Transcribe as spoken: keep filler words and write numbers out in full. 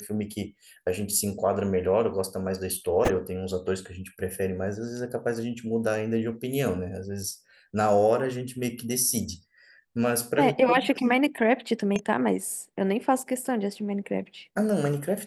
filme que a gente se enquadra melhor, ou gosta mais da história, ou tem uns atores que a gente prefere mais, às vezes é capaz a gente mudar ainda de opinião, né? Às vezes, na hora, a gente meio que decide. Mas pra mim, É, eu acho que Minecraft também tá, mas eu nem faço questão de assistir Minecraft. ah, não, Minecraft